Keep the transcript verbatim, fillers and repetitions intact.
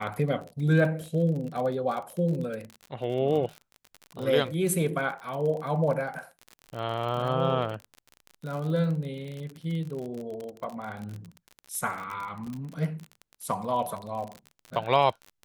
ฉากที่แบบเลือดพุ่งอวัยวะพุ่งเลยโอ้โหเลทยี่สิบอะเอาเอาหมดอะอ่าแล้วเรื่องนี้พี่ดูประมาณสามเอ้ยสองรอบสองรอบสองรอบ